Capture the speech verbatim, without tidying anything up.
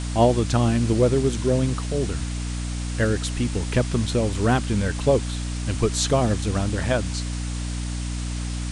All the time, the weather was growing colder. Eric's people kept themselves wrapped in their cloaks and put scarves around their heads.